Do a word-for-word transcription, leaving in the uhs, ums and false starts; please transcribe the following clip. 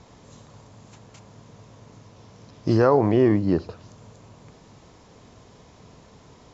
я умею есть